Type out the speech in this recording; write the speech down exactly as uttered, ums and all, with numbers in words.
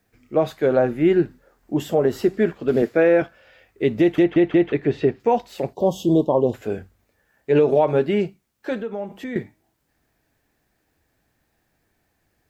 lorsque la ville où sont les sépulcres de mes pères est détruite et que ses portes sont consumées par le feu. Et le roi me dit, que demandes-tu?